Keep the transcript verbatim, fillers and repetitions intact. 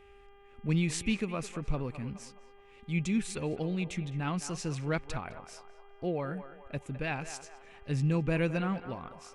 When you speak of us Republicans, you do so only to denounce us as reptiles, or, at the best, as no better than outlaws.